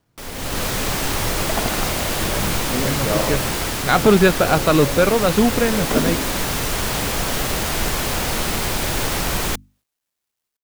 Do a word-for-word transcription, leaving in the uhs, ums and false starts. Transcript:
Ah, pero si hasta, hasta los perros la sufren, están ahí.